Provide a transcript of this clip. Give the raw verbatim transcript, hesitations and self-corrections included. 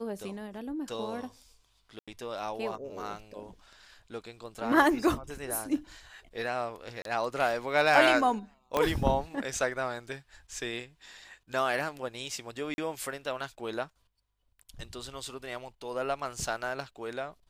Tu vecino era lo mejor. Todo. Globito de Qué agua, mango, gusto. lo que encontrabas en el piso Mango, no te tiraban. sí. Era, era otra época, la O verdad. limón. O limón, exactamente, sí. No, eran buenísimos. Yo vivo enfrente a una escuela, entonces nosotros teníamos toda la manzana de la escuela